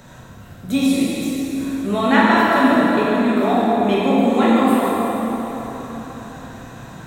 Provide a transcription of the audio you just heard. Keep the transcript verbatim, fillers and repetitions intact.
dix-huit. Mon appartement est plus grand mais beaucoup moins qu'enfant.